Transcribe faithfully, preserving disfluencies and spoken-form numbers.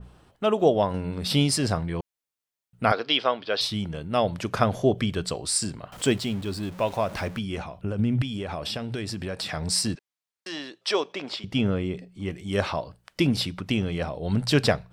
那如果往新兴市场流，哪个地方比较吸引人？那我们就看货币的走势嘛。最近就是包括台币也好，人民币也好，相对是比较强势的。是就定期定额 也, 也, 也好，定期不定额也好，我们就讲